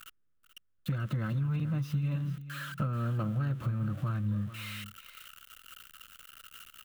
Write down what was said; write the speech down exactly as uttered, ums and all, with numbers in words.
对啊，对啊，因为那些呃老外朋友的话，你